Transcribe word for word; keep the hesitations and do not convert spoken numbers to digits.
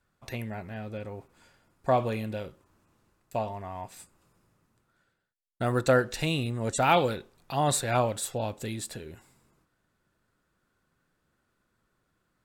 team right now that'll probably end up falling off. Number thirteen, which I would, honestly, I would swap these two.